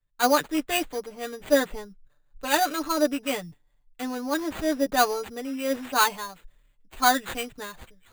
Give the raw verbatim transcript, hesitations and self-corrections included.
I want to be faithful to him and serve him, but I don't know how to begin. And when one has served the devil as many years as I have, it's hard to change masters.